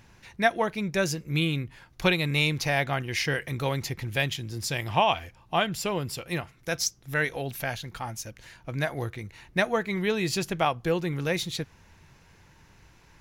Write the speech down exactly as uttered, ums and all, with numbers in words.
Networking doesn't mean putting a name tag on your shirt and going to conventions and saying, hi, I'm so-and-so. You know, that's a very old-fashioned concept of networking. Networking really is just about building relationships.